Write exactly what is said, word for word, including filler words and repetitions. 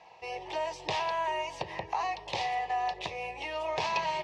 Sleepless nights, I cannot dream you right.